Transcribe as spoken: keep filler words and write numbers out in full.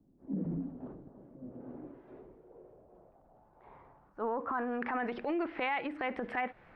So kann, kann man sich ungefähr Israel zurzeit